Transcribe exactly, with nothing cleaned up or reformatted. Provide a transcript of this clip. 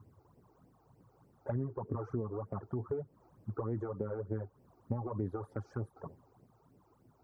Emil poprosił o dwa fartuchy i powiedział do Ewy: mogłabyś zostać siostrą.